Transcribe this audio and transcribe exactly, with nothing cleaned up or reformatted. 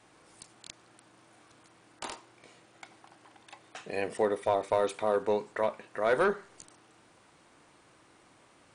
And for the Farfars Powerboat dri driver,